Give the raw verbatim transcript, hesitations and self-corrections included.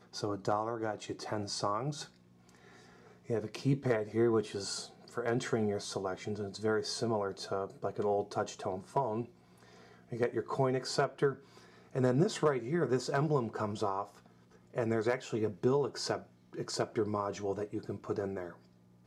So a dollar got you ten songs. You have a keypad here which is for entering your selections, and it's very similar to like an old touch-tone phone. You got your coin acceptor, and then this right here, this emblem comes off, and there's actually a bill accept acceptor module that you can put in there.